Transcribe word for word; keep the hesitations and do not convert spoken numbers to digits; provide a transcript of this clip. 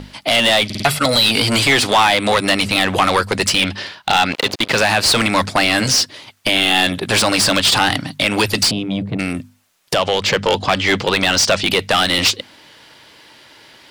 And I definitely, and here's why more than anything I'd want to work with the team. Um, it's because I have so many more plans and there's only so much time. And with the team, you can double, triple, quadruple the amount of stuff you get done in